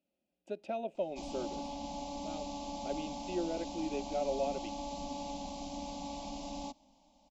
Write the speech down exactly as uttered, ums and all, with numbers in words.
It's a telephone service. Well, I mean, theoretically, they've got a lot of